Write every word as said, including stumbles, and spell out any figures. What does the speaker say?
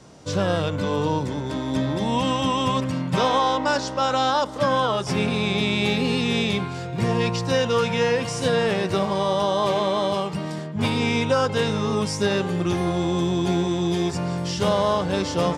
چند نامش برافرازیم، یک دل و یک صدا، میلاد اوست امروز، شاه شاه